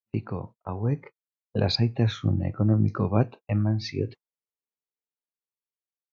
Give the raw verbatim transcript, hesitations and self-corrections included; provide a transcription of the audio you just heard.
Betiko hauek lasaitasun ekonomiko bat eman zioten.